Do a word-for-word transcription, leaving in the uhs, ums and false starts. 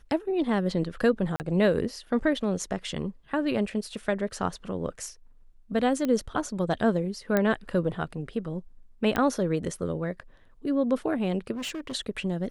Every inhabitant of Copenhagen knows, from personal inspection, how the entrance to Frederiks Hospital looks. But as it is possible that others, who are not Copenhagen people, may also read this little work, we will beforehand give a short description of it.